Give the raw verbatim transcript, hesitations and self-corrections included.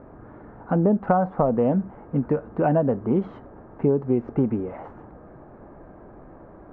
and then transfer them into to another dish filled with P B S.